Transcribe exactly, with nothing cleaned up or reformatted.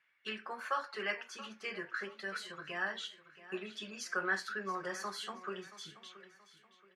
Il conforte l'activité de prêteur sur gage et l'utilise comme instrument d'ascension politique.